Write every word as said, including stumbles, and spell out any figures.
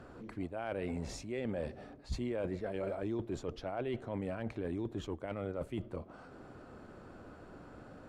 liquidare insieme sia gli aiuti sociali come anche gli aiuti sul canone d'affitto.